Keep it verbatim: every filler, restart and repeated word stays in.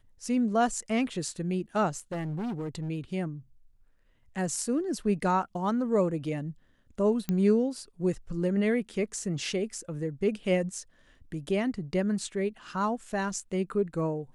seemed less anxious to meet us than we were to meet him. As soon as we got on the road again, those mules, with preliminary kicks and shakes of their big heads, began to demonstrate how fast they could go.